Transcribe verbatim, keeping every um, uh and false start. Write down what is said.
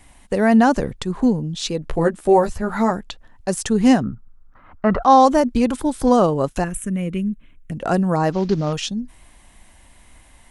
there another to whom she had poured forth her heart as to him, and all that beautiful flow of fascinating and unrivaled emotion?